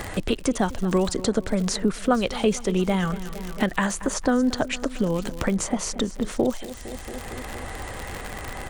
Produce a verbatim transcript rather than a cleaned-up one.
They picked it up and brought it to the prince, who flung it hastily down, and as the stone touched the floor, the princess stood before him.